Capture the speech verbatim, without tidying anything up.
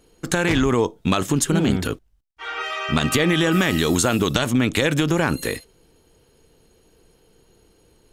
il loro malfunzionamento. Mm. Mantienili al meglio usando Dove Men Care deodorante.